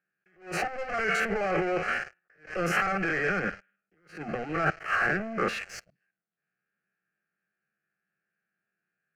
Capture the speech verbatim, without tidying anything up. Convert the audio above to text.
성공만을 추구하고 그런 사람들에게는 이것은 너무나 다른 것이었습니다.